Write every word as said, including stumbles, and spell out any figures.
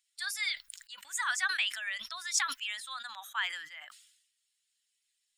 就是也不是好像每个人都是像别人说的那么坏，对不对？